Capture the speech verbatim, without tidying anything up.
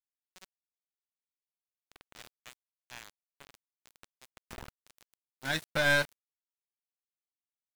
Nice pass.